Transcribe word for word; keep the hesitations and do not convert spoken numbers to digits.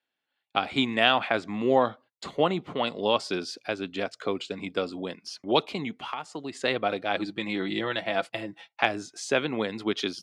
Uh, he now has more twenty-point losses as a Jets coach than he does wins. What can you possibly say about a guy who's been here a year and a half and has seven wins, which is